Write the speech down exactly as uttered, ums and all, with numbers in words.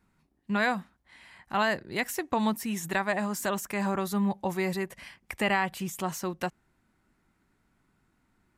No jo, ale jak si pomocí zdravého selského rozumu ověřit, která čísla jsou ta